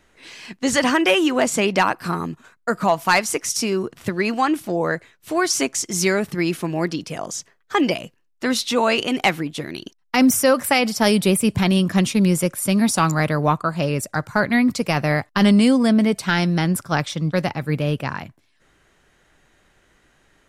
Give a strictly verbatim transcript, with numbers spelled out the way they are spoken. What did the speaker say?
Visit Hyundai U S A dot com or call five six two, three one four, four six zero three for more details. Hyundai, there's joy in every journey. I'm so excited to tell you JCPenney and country music singer-songwriter Walker Hayes are partnering together on a new limited-time men's collection for the everyday guy.